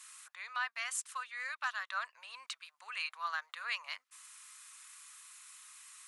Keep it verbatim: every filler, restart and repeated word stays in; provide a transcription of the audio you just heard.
do my best for you, but I don't mean to be bullied while I'm doing it.